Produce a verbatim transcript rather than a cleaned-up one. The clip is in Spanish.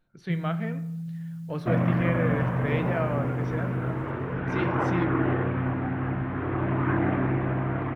su imagen o su sticker estrella o lo que sea. Sí, sí.